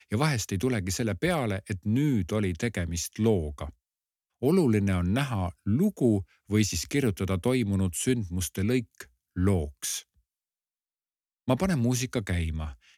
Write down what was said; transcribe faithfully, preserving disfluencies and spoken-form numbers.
ja vahest ei tulegi selle peale, et nüüd oli tegemist looga. Oluline on näha lugu või siis kirjutada toimunud sündmuste lõik looks. Ma panen muusika käima